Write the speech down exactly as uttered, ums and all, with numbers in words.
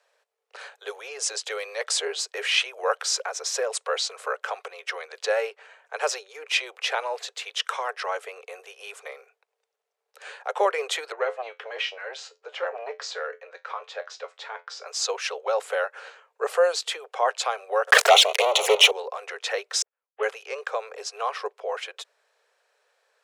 Louise is doing Nixers if she works as a salesperson for a company during the day and has a YouTube channel to teach car driving in the evening. According to the Revenue Commissioners, the term Nixer in the context of tax and social welfare refers to part-time work that an individual undertakes where the income is not reported